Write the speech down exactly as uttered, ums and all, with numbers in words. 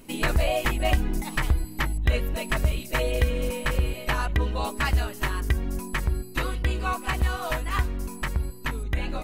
Be a baby. Let's make a baby. Pungo canona.